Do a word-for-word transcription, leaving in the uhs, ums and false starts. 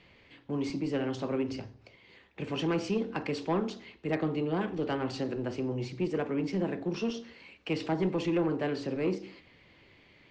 municipis de la nostra província. Reforcem així aquests fons per a continuar dotant els cent trenta-cinc municipis de la província de recursos que es facin possible augmentar els serveis